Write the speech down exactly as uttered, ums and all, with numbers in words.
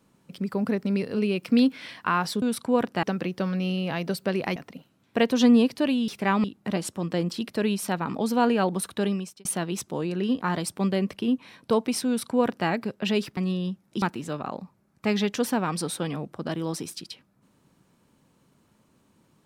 takými konkrétnymi liekmi a sú skôr tam prítomní aj dospelí, aj pediatri. Pretože niektorí traumní respondenti, ktorí sa vám ozvali alebo s ktorými ste sa vy spojili a respondentky, to opisujú skôr tak, že ich pani traumatizoval. Takže čo sa vám so Soňou podarilo zistiť?